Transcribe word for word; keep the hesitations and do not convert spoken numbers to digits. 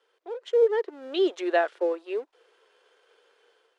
Won't you let me do that for you?